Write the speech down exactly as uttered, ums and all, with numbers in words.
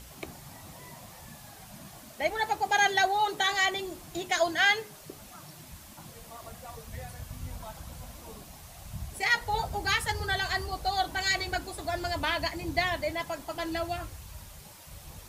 Dahil mo na pagpabaran lawon, tanga ning ikaunan. Siya po, ugasan mo na lang ang motor, tanga ning magkusugan mga baga ninda, dahil na pagpabanlawa.